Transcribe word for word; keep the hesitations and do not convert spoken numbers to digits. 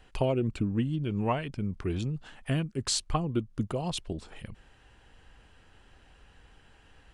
taught him to read and write in prison, and expounded the gospel to him.